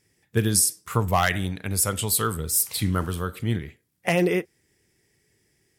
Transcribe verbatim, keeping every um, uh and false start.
that is providing an essential service to members of our community. And it